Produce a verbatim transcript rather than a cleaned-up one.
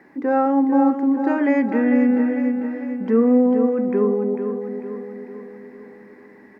Dormons toutes les deux, do, do, do.